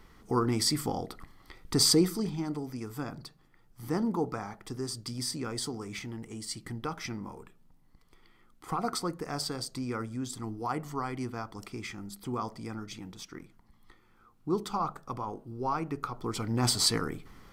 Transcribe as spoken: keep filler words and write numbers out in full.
or an A C fault, to safely handle the event, then go back to this D C isolation and A C conduction mode. Products like the S S D are used in a wide variety of applications throughout the energy industry. We'll talk about why decouplers are necessary